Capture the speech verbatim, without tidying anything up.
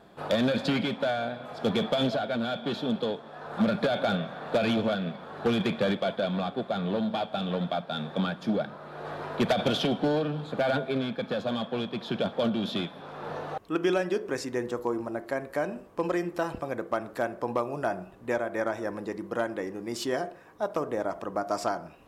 Energi kita sebagai bangsa akan habis untuk meredakan keriuhan politik daripada melakukan lompatan-lompatan kemajuan. Kita bersyukur sekarang ini kerjasama politik sudah kondusif. Lebih lanjut, Presiden Jokowi menekankan pemerintah mengedepankan pembangunan daerah-daerah yang menjadi beranda Indonesia atau daerah perbatasan.